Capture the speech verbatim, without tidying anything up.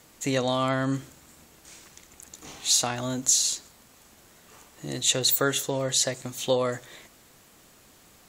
the alarm, silence, and it shows first floor, second floor.